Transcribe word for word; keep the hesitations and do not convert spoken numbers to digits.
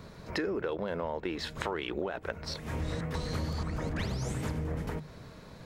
do to win all these free weapons?